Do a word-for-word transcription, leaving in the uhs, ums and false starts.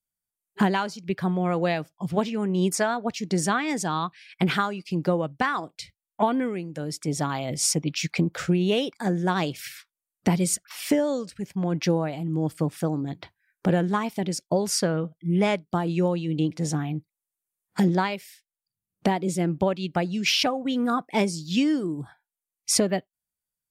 allows you to become more aware of, of what your needs are, what your desires are, and how you can go about honoring those desires so that you can create a life that is filled with more joy and more fulfillment, but a life that is also led by your unique design, a life that is embodied by you showing up as you so that